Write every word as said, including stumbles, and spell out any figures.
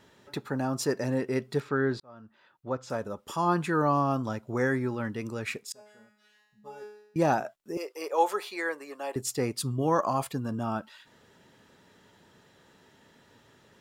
to pronounce it, and it, it differs on what side of the pond you're on, like where you learned English, et cetera. But yeah, it, it, over here in the United States, more often than not,